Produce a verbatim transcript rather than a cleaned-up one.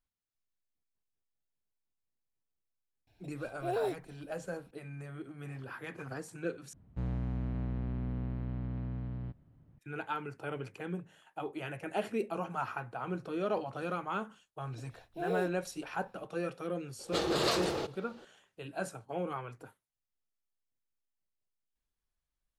دي بقى من الحاجات اللي للاسف ان من الحاجات اللي بحس ان ان انا اعمل طياره بالكامل. او يعني كان اخري اروح مع حد عامل طياره واطيرها معاه وامسكها، انما انا نفسي حتى اطير طياره من الصفر للصفر وكده، للاسف عمري ما عملتها.